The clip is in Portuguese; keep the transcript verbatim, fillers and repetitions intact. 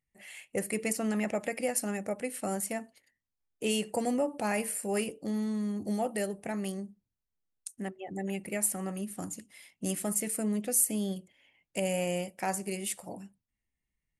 Eu fiquei pensando na minha própria criação, na minha própria infância, e como meu pai foi um, um modelo para mim na minha, na minha criação, na minha infância. Minha infância foi muito assim, é, casa, igreja, escola.